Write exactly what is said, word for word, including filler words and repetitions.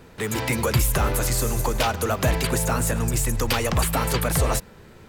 Mi tengo a distanza, si sono un codardo, l'avverti quest'ansia, non mi sento mai abbastanza, ho perso la